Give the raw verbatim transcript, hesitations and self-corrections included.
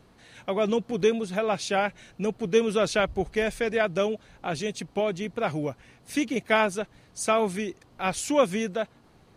Agora, não podemos relaxar, não podemos achar porque é feriadão, a gente pode ir para a rua. Fique em casa, salve a sua vida,